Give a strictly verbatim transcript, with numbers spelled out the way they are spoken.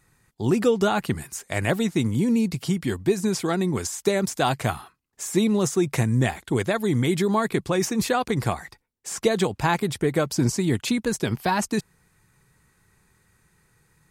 Legal documents and everything you need to keep your business running with Stamps dot com. Seamlessly connect with every major marketplace and shopping cart. Schedule package pickups and see your cheapest and fastest